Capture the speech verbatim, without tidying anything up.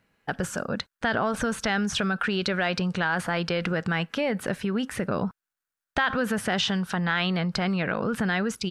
episode. That also stems from a creative writing class I did with my kids a few weeks ago. That was a session for nine and ten-year-olds, and I was teaching